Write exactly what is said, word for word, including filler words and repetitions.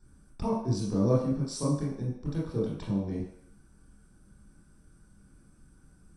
Thought, Isabella, you had something in particular to tell me.